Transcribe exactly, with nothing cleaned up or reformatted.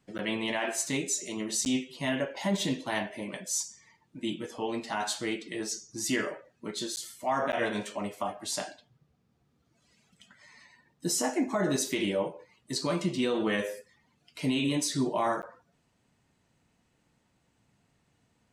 living in the United States and you receive Canada Pension Plan payments, the withholding tax rate is zero, which is far better than twenty-five percent. The second part of this video is going to deal with Canadians who are